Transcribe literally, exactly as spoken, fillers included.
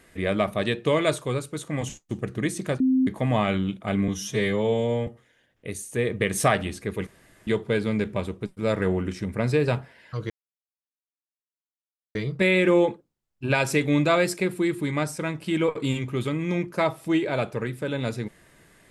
Lafayette, todas las cosas pues como súper turísticas, fui como al, al museo este Versalles, que fue el yo pues donde pasó pues la Revolución Francesa. Ok. Pero la segunda vez que fui, fui más tranquilo e incluso nunca fui a la Torre Eiffel en la segunda